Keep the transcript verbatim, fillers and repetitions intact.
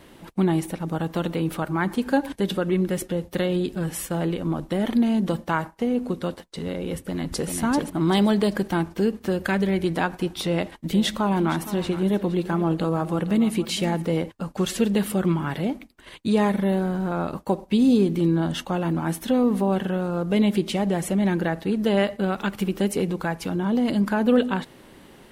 Una este laborator de informatică, deci vorbim despre trei săli moderne, dotate cu tot ce este necesar. necesar. Mai mult decât atât, cadrele didactice din școala noastră și din Republica Moldova vor beneficia de cursuri de formare, iar copiii din școala noastră vor beneficia de asemenea gratuit de activități educaționale în cadrul